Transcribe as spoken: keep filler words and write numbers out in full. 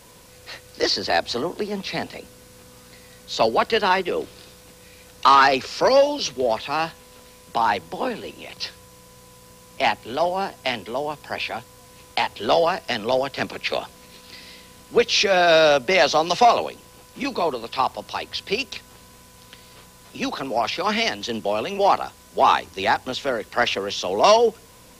This is absolutely enchanting. So what did I do? I froze water by boiling it at lower and lower pressure, at lower and lower temperature, which uh, bears on the following. You go to the top of Pikes Peak, you can wash your hands in boiling water. Why? The atmospheric pressure is so low,